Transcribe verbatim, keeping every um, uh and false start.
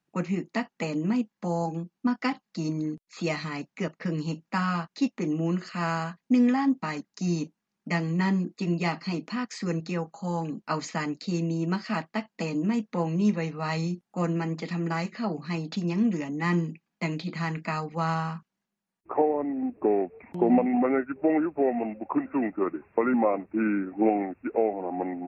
บ่ถูกตักแตนไม้ปองมากัดกินเสียหายเกือบครึ่งเฮกตาร์คิดเป็นมูลค่าหนึ่งล้านปลายกีบดังนั้นจึงอยากให้ภาคส่วนเกี่ยวข้องเอาสารเคมีมาฆ่าตักแตนไม้ปองนี้ไว้ๆก่อนมันจะทำลายข้าวไร่ที่ยังเหลือนั้นดังที่ท่านกล่าวว่าเขาอันก็ก็มันมันยังสิปองอยู่พอมันบ่ขึ้นสูงเท่าใดปริมาณที่ห่วงสิออกน่ะมัน